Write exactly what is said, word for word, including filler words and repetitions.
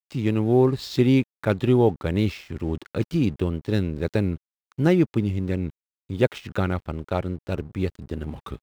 یِنہٕ وول سری کدیورو گنیش روٗد أتی دۅن ترٮ۪ن رٮ۪تن نوِ پُیہِ ہٕندٮ۪ن یکش گانا فنکارن تربیت دِنہٕ مۅکھٕ۔